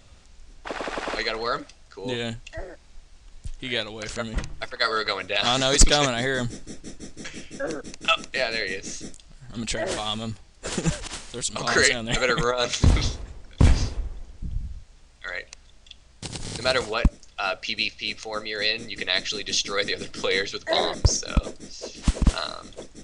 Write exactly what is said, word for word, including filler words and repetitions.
Oh, you got a worm? Cool. Yeah. He got away from me. I forgot we were going down. Oh, no, he's coming. I hear him. Oh, yeah, there he is. I'm going to try to bomb him. There's some oh, bombs great. down there. I better run. Alright. No matter what uh, PvP form you're in, you can actually destroy the other players with bombs, so... Um,